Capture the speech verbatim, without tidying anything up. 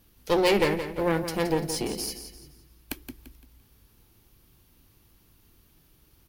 The later around tendencies.